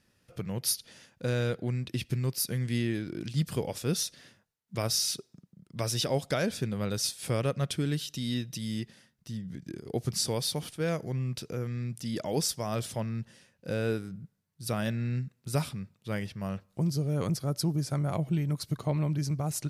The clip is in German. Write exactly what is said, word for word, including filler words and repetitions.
benutzt äh, und ich benutze irgendwie LibreOffice, was was ich auch geil finde, weil das fördert natürlich die die die Open Source Software und ähm, die Auswahl von äh, seinen Sachen, sage ich mal. Unsere, unsere Azubis haben ja auch Linux bekommen, um diesen Bastel